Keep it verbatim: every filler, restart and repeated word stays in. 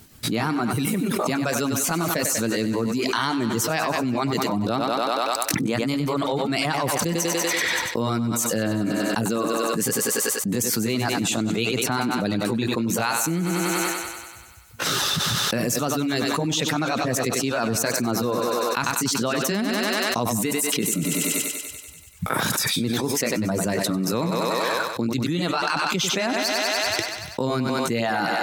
Ja, Mann, die leben noch. Die haben bei so einem Summer-Festival irgendwo, die Armen, das war ja auch ein One-Hit-Wonder, die hatten irgendwo einen Open-Air-Auftritt und äh, also das, das, das, das zu sehen hat mich schon wehgetan, weil im Publikum saßen. Es war so eine komische Kameraperspektive, aber ich sag's mal so, achtzig Leute auf Sitzkissen. Mit Rucksäcken beiseite und so. Und die Bühne war abgesperrt und der